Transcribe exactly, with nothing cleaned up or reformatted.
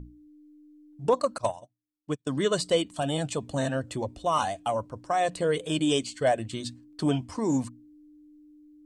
Book a call with the Real Estate Financial Planner to apply our proprietary A D H strategies to improve